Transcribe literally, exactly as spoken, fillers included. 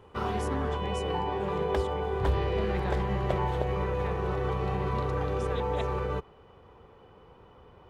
It's so much nicer than the street. Oh my god, I'm going to